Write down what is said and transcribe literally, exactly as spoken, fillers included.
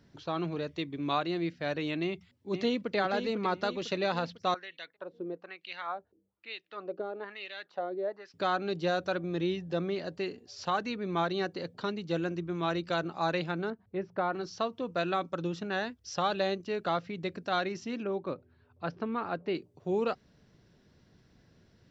ਨੁਕਸਾਨ ਹੋ ਰਿਹਾ ਤੇ ਬਿਮਾਰੀਆਂ ਵੀ ਫੈਲ ਰਹੀਆਂ ਨੇ। ਉੱਥੇ ਹੀ ਪਟਿਆਲਾ ਦੇ ਮਾਤਾ ਕੁਸ਼ਲਿਆ ਹਸਪਤਾਲ ਦੇ ਡਾਕਟਰ ਸੁਮਿਤ ਨੇ ਕਿਹਾ ਕਿ ਧੁੰਦ ਕਾਰਨ ਹਨੇਰਾ ਛਾ ਗਿਆ, ਜਿਸ ਕਾਰਨ ਜ਼ਿਆਦਾਤਰ ਮਰੀਜ਼ ਦਮੇ ਅਤੇ ਸਾਹ ਦੀਆਂ ਬਿਮਾਰੀਆਂ ਅਤੇ ਅੱਖਾਂ ਦੀ ਜਲਣ ਦੀ ਬਿਮਾਰੀ ਕਾਰਨ ਆ ਰਹੇ ਹਨ। ਇਸ ਕਾਰਨ ਸਭ ਤੋਂ ਪਹਿਲਾਂ ਪ੍ਰਦੂਸ਼ਣ ਹੈ। ਸਾਹ ਲੈਣ 'ਚ ਕਾਫੀ ਦਿੱਕਤ ਆ ਰਹੀ ਸੀ। ਲੋਕ ਅਸਥਮਾ ਅਤੇ ਹੋਰ